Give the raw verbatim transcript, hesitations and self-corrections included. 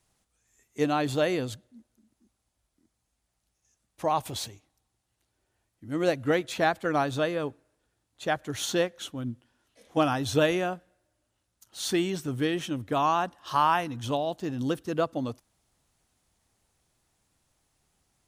in Isaiah's prophecy. You remember that great chapter in Isaiah chapter six when, when Isaiah sees the vision of God high and exalted and lifted up on the